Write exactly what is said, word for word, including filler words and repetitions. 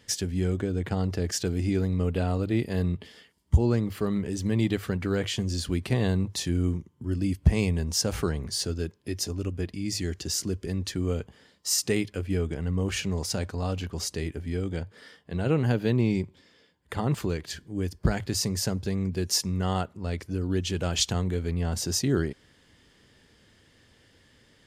of yoga, the context of a healing modality, and pulling from as many different directions as we can to relieve pain and suffering so that it's a little bit easier to slip into a state of yoga, an emotional, psychological state of yoga. And I don't have any conflict with practicing something that's not like the rigid Ashtanga Vinyasa theory.